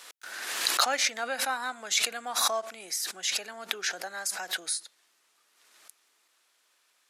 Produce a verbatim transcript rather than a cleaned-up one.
کاش اینا بفهمن مشکل ما خواب نیست، مشکل ما دور شدن از پتوست.